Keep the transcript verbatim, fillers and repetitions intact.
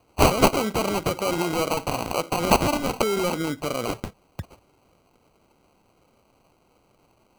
Beste interneteko helbide horretan, eta deskargatu ulerdu interneta.